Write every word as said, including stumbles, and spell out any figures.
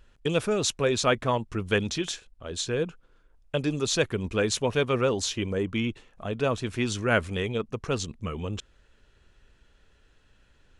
"In the first place, I can't prevent it," I said, "and in the second place, whatever else he may be, I doubt if he's ravening at the present moment."